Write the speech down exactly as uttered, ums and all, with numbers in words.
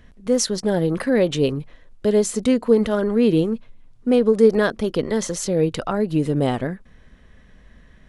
This was not encouraging, but as the Duke went on reading, Mabel did not think it necessary to argue the matter.